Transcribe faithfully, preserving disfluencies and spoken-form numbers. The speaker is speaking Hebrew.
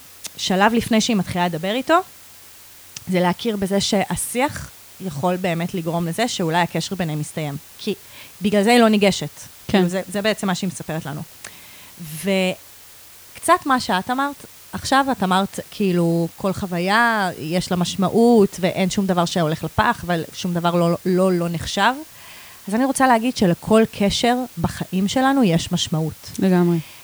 שלב לפני שהיא מתחילה לדבר איתו, זה להכיר בזה שהשיח יכול באמת לגרום לזה שאולי הקשר ביניהם מסתיים. כי בגלל זה היא לא ניגשת. כן. זה, זה בעצם מה שהיא מספרת לנו. וקצת מה שאת אמרת, עכשיו את אמרת, כאילו, כל חוויה יש לה משמעות, ואין שום דבר שהולך לפח, ושום דבר לא, לא, לא נחשב. אז אני רוצה להגיד שלכל קשר בחיים שלנו יש משמעות. לגמרי.